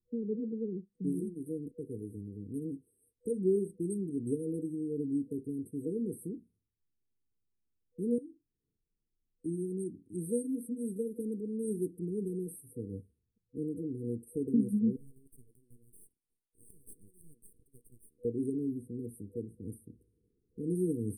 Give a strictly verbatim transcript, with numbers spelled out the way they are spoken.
söyleyebilirim. İyi, güzel mutlaka edeceğim. Yani tabii dediğim gibi diğerleri gibi böyle büyük beklentiniz olmasın. Ama yani izler misin izlerken hani bunu ne izlettim ama demezsin sonra. Anladın mı? Yani söylemezsin. Tabii zaman düşünmezsin, konuşmazsın. Yani böyle